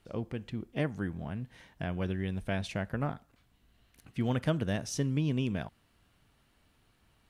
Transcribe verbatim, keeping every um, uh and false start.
open to everyone, uh, whether you're in the fast track or not. If you want to come to that, send me an email.